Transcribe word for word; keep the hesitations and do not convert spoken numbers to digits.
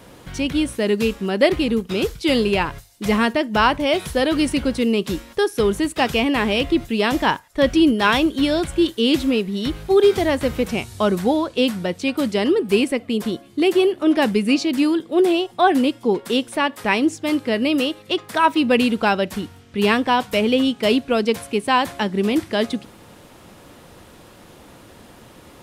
बच्चे की surrogate mother के रूप में चुन लिया। जहां तक बात है सरोगेसी को चुनने की, तो सोर्सेज का कहना है कि प्रियंका उनतालीस इयर्स की एज में भी पूरी तरह से फिट हैं और वो एक बच्चे को जन्म दे सकती थी, लेकिन उनका बिजी शेड्यूल उन्हें और निक को एक साथ टाइम स्पेंड करने में एक काफी बड़ी रुकावट थी। प्रियंका पहले ही कई प्रोजेक्ट्स के साथ अग्रीमेंट कर चुकी